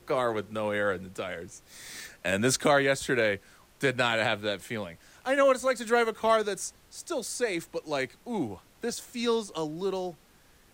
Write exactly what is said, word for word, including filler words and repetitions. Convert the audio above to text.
car with no air in the tires. And this car yesterday did not have that feeling. I know what it's like to drive a car that's still safe, but like, ooh, this feels a little,